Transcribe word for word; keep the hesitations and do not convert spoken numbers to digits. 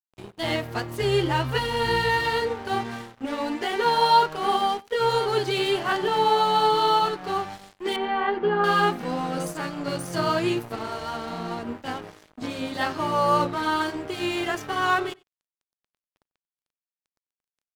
le fazzilla vento, non de loco frugi al loco, ne al glavo sango soi fanta, gila homan tiras fami.